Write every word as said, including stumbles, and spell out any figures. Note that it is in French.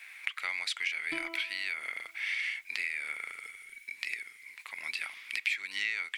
En tout cas, moi, ce que j'avais appris euh, des, euh, des, comment dire, des pionniers euh, que